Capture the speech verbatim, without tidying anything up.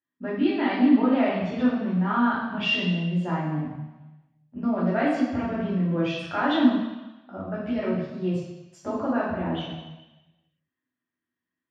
Бобины, они более ориентированы на машинное вязание. Но давайте про бобины больше скажем. Э, Во-первых, есть стоковая пряжа.